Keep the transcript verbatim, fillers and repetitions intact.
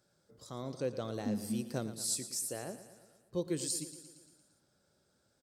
prendre dans la vie comme succès pour que je suis